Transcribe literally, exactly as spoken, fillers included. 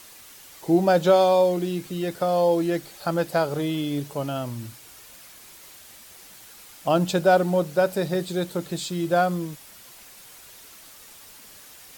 کو مجالی که یکایک همه تقریر کنم؟ آنچه در مدت هجر تو کشیدم